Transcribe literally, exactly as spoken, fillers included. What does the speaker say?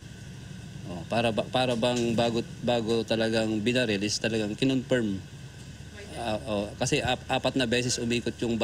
Oh, para ba, para bang bago bago talagang binaril is talagang kinonfirm. Uh, oh, kasi ap, apat na beses umikot yung